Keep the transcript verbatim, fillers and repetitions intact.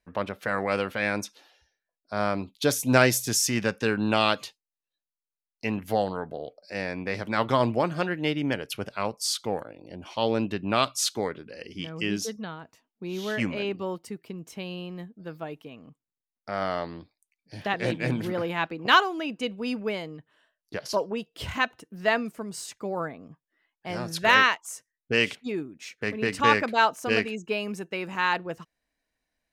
a bunch of fair weather fans. Um, just nice to see that they're not invulnerable, and they have now gone one hundred eighty minutes without scoring, and Haaland did not score today. He no, is he did not. We were human. able to contain the Viking. Um, that made and, me and, really happy. Not only did we win, yes, but we kept them from scoring, and yeah, that's, that's big, huge. Big, when you big, talk big, about some big. of these games that they've had with